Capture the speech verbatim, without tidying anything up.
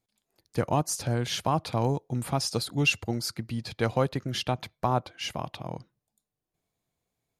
Der Ortsteil Schwartau umfasst das Ursprungsgebiet der heutigen Stadt Bad Schwartau.